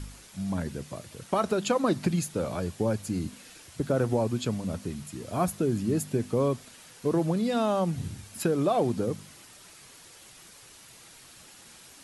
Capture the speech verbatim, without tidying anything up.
mai departe. Partea cea mai tristă a ecuației pe care vă aducem în atenție astăzi este că România se laudă